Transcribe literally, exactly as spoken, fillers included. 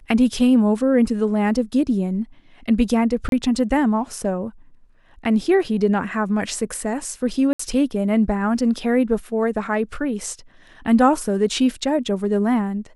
And he came over into the land of Gideon, and began to preach unto them also. And here he did not have much success, for he was taken and bound and carried before the high priest, and also the chief judge over the land.